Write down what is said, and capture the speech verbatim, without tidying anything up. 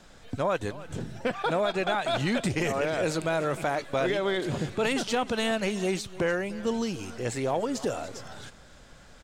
No, I didn't. No, I did not. You did, oh, yeah. as a matter of fact. Buddy. Okay, but he's jumping in. He's, he's bearing the lead, as he always does.